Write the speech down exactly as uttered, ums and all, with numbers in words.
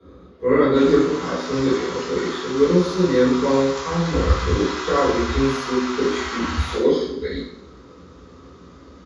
博尔根对普卡称这个会是俄罗斯联邦阿穆尔州扎维金斯克区所属的一